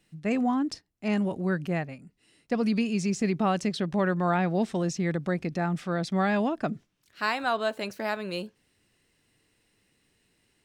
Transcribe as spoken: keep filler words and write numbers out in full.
they want and what we're getting. W B E Z City Politics reporter Mariah Woelfel is here to break it down for us. Mariah, welcome. Hi, Melba. Thanks for having me.